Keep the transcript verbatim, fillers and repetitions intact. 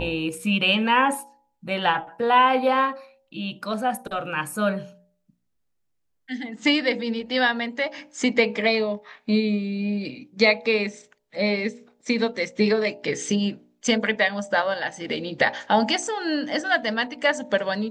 eh, sirenas de la playa y cosas tornasol. Sí, definitivamente sí te creo. Y ya que es- he sido testigo de que sí, siempre te ha gustado la sirenita. Aunque es un, es una temática súper bonita.